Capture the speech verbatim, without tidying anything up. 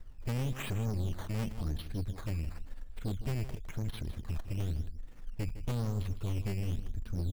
All channels likewise through the craft to a delicate passage across the land, with bars of golden light between